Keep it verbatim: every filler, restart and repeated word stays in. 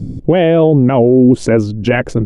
Well, no, says Jackson.